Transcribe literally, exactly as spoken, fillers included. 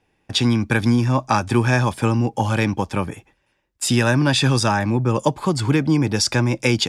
natáčením prvního a druhého filmu o Harrym Potterovi. Cílem našeho zájmu byl obchod s hudebními deskami H